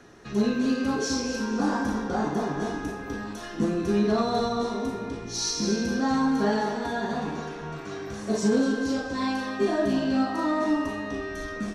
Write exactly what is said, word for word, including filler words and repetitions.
每日の島は每日の島は通常ないよりよ